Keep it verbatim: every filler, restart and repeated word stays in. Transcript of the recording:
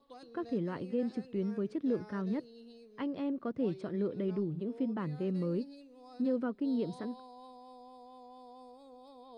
các thể loại game trực tuyến với chất lượng cao nhất. Anh em có thể chọn lựa đầy đủ những phiên bản game mới nhờ vào kinh nghiệm sẵn